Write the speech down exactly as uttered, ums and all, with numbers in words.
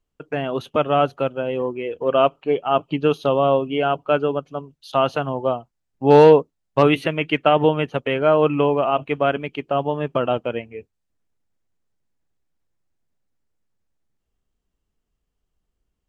करते हैं उस पर राज कर रहे होगे, और आपके आपकी जो सभा होगी, आपका जो मतलब शासन होगा, वो भविष्य में किताबों में छपेगा और लोग आपके बारे में किताबों में पढ़ा करेंगे।